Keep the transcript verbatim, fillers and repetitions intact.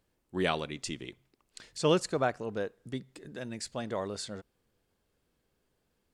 reality T V. So let's go back a little bit and explain to our listeners.